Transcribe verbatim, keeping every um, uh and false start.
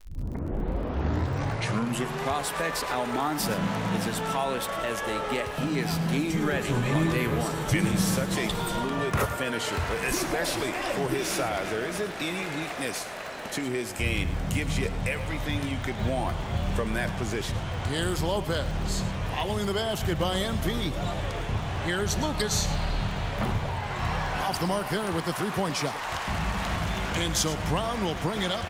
In terms of prospects, Almanza is as polished as they get. He is game ready on day one. He's such a fluid finisher, especially for his size. There isn't any weakness to his game. Gives you everything you could want from that position. Here's Lopez following the basket by M P. Here's Lucas. Off the mark there with the three-point shot. And so Brown will bring it up.